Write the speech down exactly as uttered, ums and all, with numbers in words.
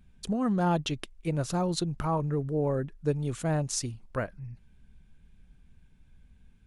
It's more magic in a thousand pound reward than you fancy, Breton.